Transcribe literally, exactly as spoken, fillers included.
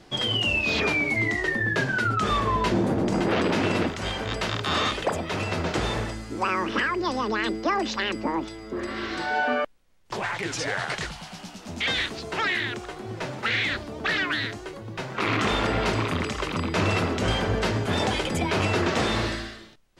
Well, how do you not do something? Quack attack!